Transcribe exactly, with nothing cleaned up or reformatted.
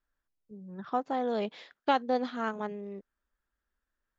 อืมเข้าใจเลยการเดินทางมัน